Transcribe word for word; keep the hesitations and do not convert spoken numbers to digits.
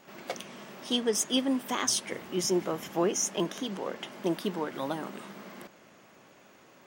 He was even faster using both voice and keyboard than keyboard alone.